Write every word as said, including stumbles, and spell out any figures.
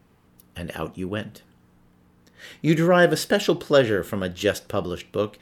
And out you went. You derive a special pleasure from a just-published book,